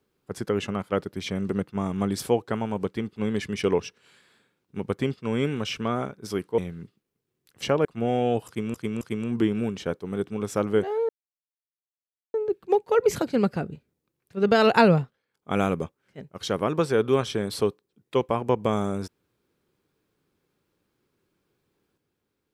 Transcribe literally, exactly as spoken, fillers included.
מחצית הראשונה החלטתי שאין באמת מה, מה לספור, כמה מבטים פנויים יש משלוש. מבטים פנויים משמע זריקות. אפשר לה כמו חימום, חימום, חימום באימון, שאת עומדת מול הסל ו... כמו כל משחק של מכבי. אתה מדבר על אלבה. על אלבה. כן. עכשיו, אלבה זה ידוע שטופ ארבע ב...